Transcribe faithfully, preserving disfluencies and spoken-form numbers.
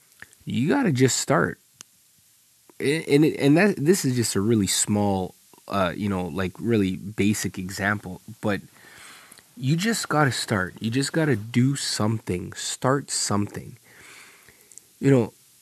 you got to just start. And and, and that this is just a really small, uh, you know, like really basic example, but you just got to start. You just got to do something. Start something. You know,